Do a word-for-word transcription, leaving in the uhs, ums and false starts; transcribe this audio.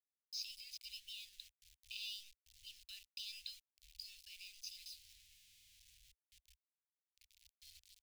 Sigue escribiendo e impartiendo conferencias.